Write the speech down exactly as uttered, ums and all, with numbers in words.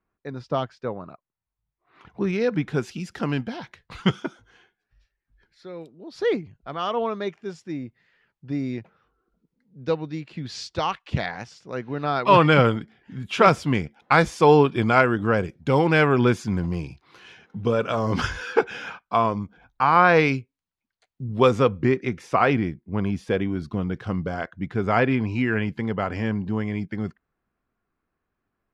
and the stock still went up. Well, yeah, because he's coming back. So we'll see. I mean, I don't want to make this the the Double D Q stock cast. Like we're not. Oh we're... no, trust me. I sold and I regret it. Don't ever listen to me. But um, um, I was a bit excited when he said he was going to come back because I didn't hear anything about him doing anything with